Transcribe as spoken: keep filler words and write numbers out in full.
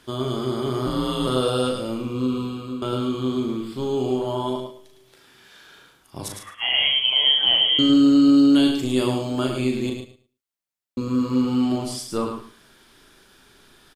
منثورا الجنة يومئذ مستقر